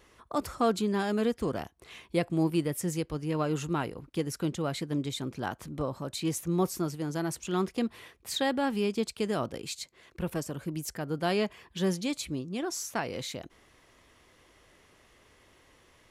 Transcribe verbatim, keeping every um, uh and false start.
Odchodzi na emeryturę. Jak mówi, decyzję podjęła już w maju, kiedy skończyła siedemdziesiąt lat, bo choć jest mocno związana z Przylądkiem, trzeba wiedzieć, kiedy odejść. Profesor Chybicka dodaje, że z dziećmi nie rozstaje się.